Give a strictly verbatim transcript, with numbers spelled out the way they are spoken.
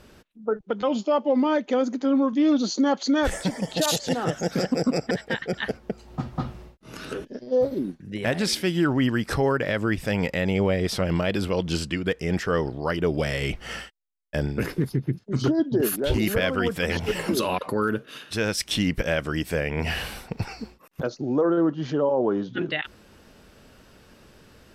But but don't stop on my account. Let's get to the reviews of Snap Snap Chicken Chop Snap. Hey. I just figure we record everything anyway, so I might as well just do the intro right away and keep everything. It's awkward. Just keep everything. That's literally what you should always do. I'm down.